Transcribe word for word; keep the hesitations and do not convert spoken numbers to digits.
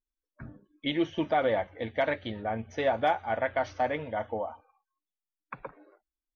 Hiru zutabeak elkarrekin lantzea da arrakastaren gakoa.